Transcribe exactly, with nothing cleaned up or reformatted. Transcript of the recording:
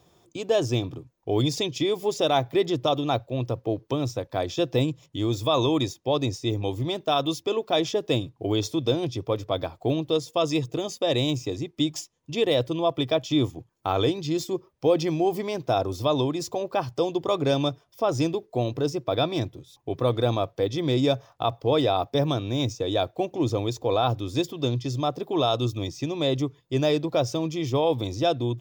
e dezembro. O incentivo será acreditado na conta poupança Caixa Tem e os valores podem ser movimentados pelo Caixa Tem. O estudante pode pagar contas, fazer transferências e Pix direto no aplicativo. Além disso, pode movimentar os valores com o cartão do programa, fazendo compras e pagamentos. O programa Pé de Meia apoia a permanência e a conclusão escolar dos estudantes matriculados no ensino médio e na educação de jovens e adultos